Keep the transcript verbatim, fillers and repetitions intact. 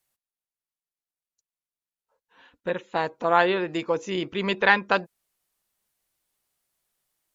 Perfetto, allora io le dico sì, i primi trenta